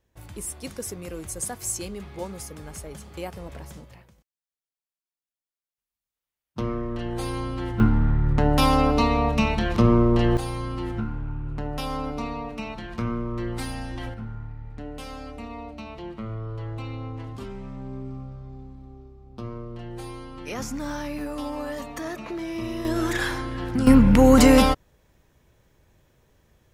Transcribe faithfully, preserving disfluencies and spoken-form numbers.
И скидка суммируется со всеми бонусами на сайте. Приятного просмотра! Я знаю, этот мир не будет